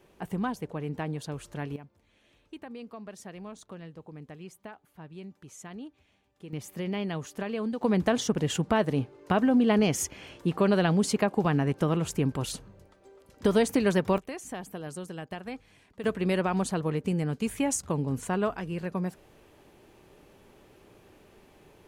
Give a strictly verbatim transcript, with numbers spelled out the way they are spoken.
hace más de cuarenta años a Australia. Y también conversaremos con el documentalista Fabien Pisani, quien estrena en Australia un documental sobre su padre, Pablo Milanés, icono de la música cubana de todos los tiempos. Todo esto y los deportes hasta las dos de la tarde, pero primero vamos al boletín de noticias con Gonzalo Aguirre Gómez.